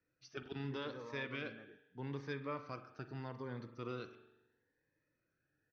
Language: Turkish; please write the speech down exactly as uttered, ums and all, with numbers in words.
İşte bunun da sebebi bunun da sebebi farklı takımlarda oynadıkları